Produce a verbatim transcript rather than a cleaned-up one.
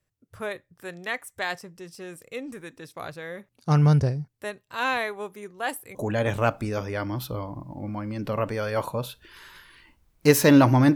put the next batch of dishes into the dishwasher on Monday, then I will be less oculares rápidos, digamos, o un movimiento rápido de ojos, es en los momentos